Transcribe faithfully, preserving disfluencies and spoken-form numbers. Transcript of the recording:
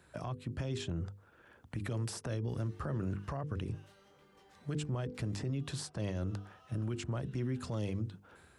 occupation becomes stable and permanent property, which might continue to stand and which might be reclaimed